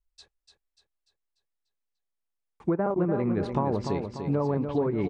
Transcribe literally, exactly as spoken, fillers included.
Without limiting this policy, no employee